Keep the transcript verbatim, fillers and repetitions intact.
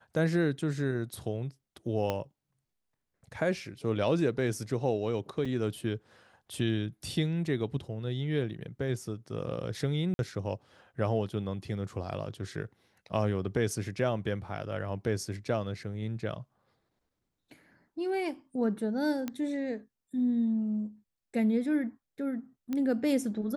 但是就是从我开始就了解贝斯之后，我有刻意的去去听这个不同的音乐里面贝斯的声音的时候，然后我就能听得出来了，就是啊，有的贝斯是这样编排的，然后贝斯是这样的声音，这样。因为我觉得就是，嗯，感觉就是就是那个贝斯独奏